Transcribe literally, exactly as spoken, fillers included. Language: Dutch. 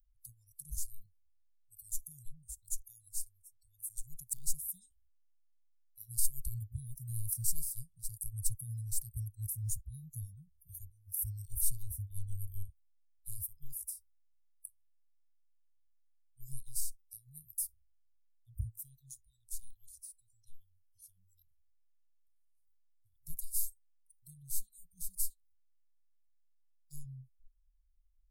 te worden terugstaan met onze koning, dus onze koning staat te worden van zwart op de S F vier. Dan is zwart aan de beurt en die heeft een setje, dus hij kan met zijn koning een stap in de buurt van onze pion komen. Dan gaat bijvoorbeeld van de F zeven weer naar uh, Eva acht. Maar hij is te laat. Dan probeert onze pion op C acht tot een dame. Die gaan we winnen. Dit is de Lucina-positie. Um,